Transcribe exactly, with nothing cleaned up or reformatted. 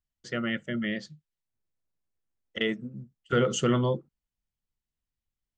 se llama F M S. Eh, suelo, suelo no,